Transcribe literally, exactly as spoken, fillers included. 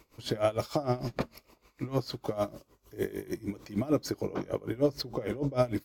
שההלכה לא עסוקה, היא מתאימה לפסיכולוגיה, אבל היא לא עסוקה, היא לא באה